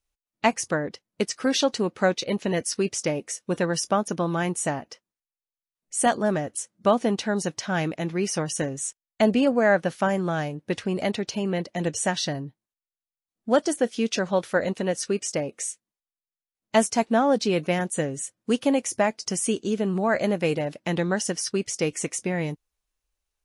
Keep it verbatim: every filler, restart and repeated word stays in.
Expert, it's crucial to approach infinite sweepstakes with a responsible mindset. Set limits, both in terms of time and resources, and be aware of the fine line between entertainment and obsession. What does the future hold for infinite sweepstakes? As technology advances, we can expect to see even more innovative and immersive sweepstakes experiences.